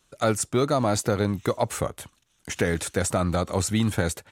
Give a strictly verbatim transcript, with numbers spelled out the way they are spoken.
als Bürgermeisterin geopfert, stellt der Standard aus Wien fest.